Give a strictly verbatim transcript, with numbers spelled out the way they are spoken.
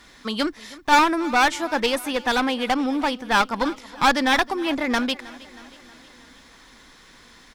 தானும் பாஜக தேசிய தலைமையிடம் முன்வைத்ததாகவும் அது நடக்கும் என்ற நம்பிக்கை